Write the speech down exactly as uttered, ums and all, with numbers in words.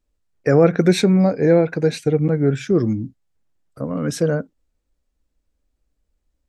Ev arkadaşımla, ev arkadaşlarımla görüşüyorum. Ama mesela